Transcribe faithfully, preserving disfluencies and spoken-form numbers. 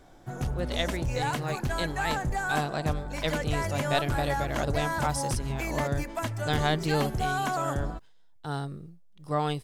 with everything, like in life, uh, like I'm everything is like better and better and better, or the way I'm processing it, or learn how to deal with things, or um, growing